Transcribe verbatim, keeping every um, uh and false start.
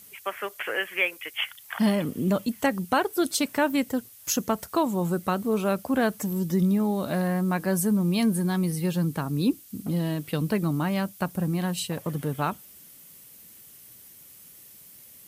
sposób zwieńczyć. No i tak bardzo ciekawie to przypadkowo wypadło, że akurat w dniu magazynu Między nami zwierzętami, piątego maja, ta premiera się odbywa.